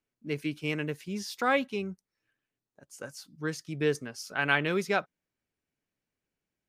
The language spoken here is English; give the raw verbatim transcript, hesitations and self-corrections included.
if he can. And if he's striking, that's that's risky business. And I know he's got